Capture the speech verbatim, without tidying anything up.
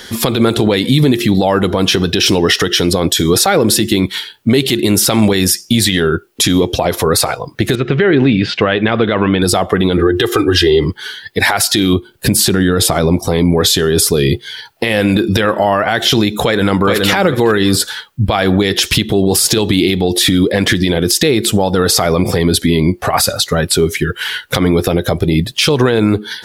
fundamental way, even if you lard a bunch of additional restrictions onto asylum seeking, make it in some ways easier to apply for asylum. Because at the very least, right, now the government is operating under a different regime. It has to consider your asylum claim more seriously. And there are actually quite a number quite of a categories number of by which people will still be able to enter the United States while their asylum claim is being processed, right? So if you're coming with unaccompanied children,